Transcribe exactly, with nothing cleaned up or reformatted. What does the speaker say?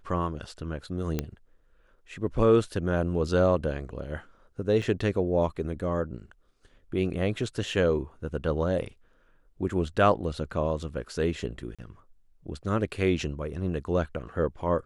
promised to Maximilian. She proposed to Mademoiselle Danglars that they should take a walk in the garden, being anxious to show that the delay, which was doubtless a cause of vexation to him, was not occasioned by any neglect on her part,